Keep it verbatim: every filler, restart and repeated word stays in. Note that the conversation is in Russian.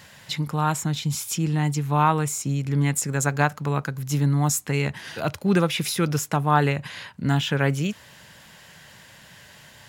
Очень классно, очень стильно одевалась. И для меня это всегда загадка была, как в девяностые. Откуда вообще все доставали наши родители.